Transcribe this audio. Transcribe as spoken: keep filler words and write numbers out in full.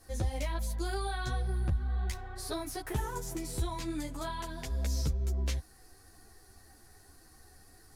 Заря всплыла, солнце красный сонный глаз.